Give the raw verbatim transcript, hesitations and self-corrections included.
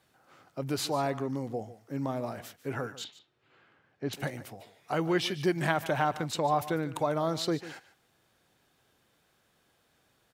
of the slag removal in my life. It hurts. It's painful. I wish it didn't have to happen so often, and quite honestly,